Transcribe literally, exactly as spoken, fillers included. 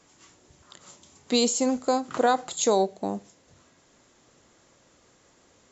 песенка про пчелку